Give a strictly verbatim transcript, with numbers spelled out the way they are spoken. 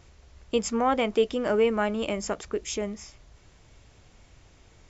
it's more than taking away money and subscriptions